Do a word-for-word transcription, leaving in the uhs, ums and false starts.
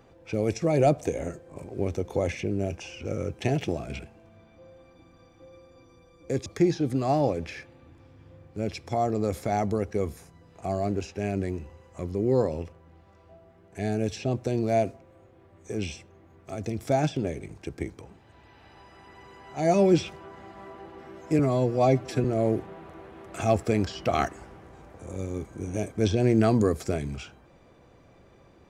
So it's right up there with a question that's uh, tantalizing. It's a piece of knowledge that's part of the fabric of our understanding of the world. And it's something that is, I think, fascinating to people. I always, you know, like to know how things start. Uh, there's any number of things.